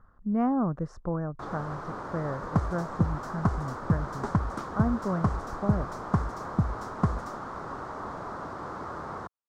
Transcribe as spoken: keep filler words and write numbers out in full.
"Now," the spoiled child declared, addressing the company present, "I'm going to play."